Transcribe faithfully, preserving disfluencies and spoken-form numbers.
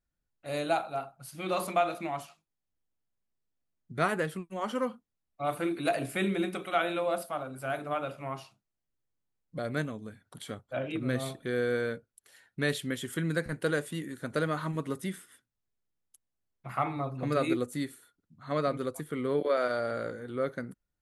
آه لا لا، بس الفيلم ده اصلا بعد ألفين وعشرة. بعد ألفين وعشرة؟ اه فيلم، لا الفيلم اللي انت بتقول عليه اللي هو اسف على الازعاج ده بعد ألفين وعشرة بأمانة والله كنت فاهم. طب تقريبا ماشي اه. آه ماشي ماشي. الفيلم ده كان طالع فيه، كان طالع مع محمد لطيف. محمد محمد عبد لطيف. اللطيف محمد عبد اللطيف اللي هو اللي هو كان